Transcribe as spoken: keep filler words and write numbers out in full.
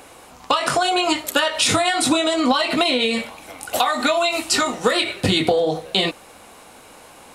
by claiming that trans women like me are going to rape people in